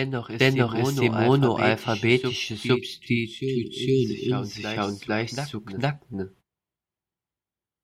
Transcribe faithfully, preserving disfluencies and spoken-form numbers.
Dennoch ist Dennoch die, ist die monoalphabetische Substitution unsicher und leicht zu knacken.